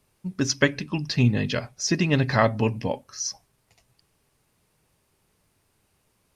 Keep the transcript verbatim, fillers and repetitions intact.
Bespectacled teenager sitting in a cardboard box.